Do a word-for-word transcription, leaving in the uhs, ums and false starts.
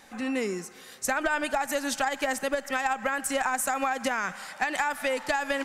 Denise. Sambla Mika says to strike us, Nebet Maya Branty as Samoa Jan, and Afe Kevin